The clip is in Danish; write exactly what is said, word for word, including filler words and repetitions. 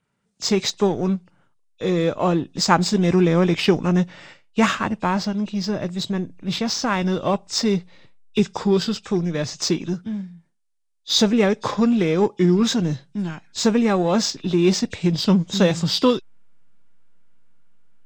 tekstbogen, øh, og samtidig med, at du laver lektionerne. Jeg har det bare sådan, Kisser, at hvis, man, hvis jeg signede op til et kursus på universitetet, mm. så vil jeg jo ikke kun lave øvelserne. Nej. Så vil jeg jo også læse pensum, mm. så jeg forstod